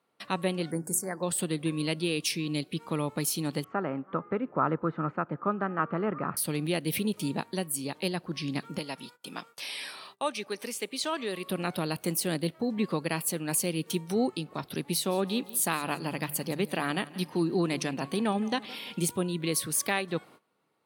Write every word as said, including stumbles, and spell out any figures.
Avvenne il ventisei agosto del duemiladieci nel piccolo paesino del Salento, per il quale poi sono state condannate all'ergastolo in via definitiva la zia e la cugina della vittima. Oggi quel triste episodio è ritornato all'attenzione del pubblico grazie ad una serie tivù in quattro episodi, Sara, la ragazza di Avetrana, di cui una è già andata in onda, disponibile su Sky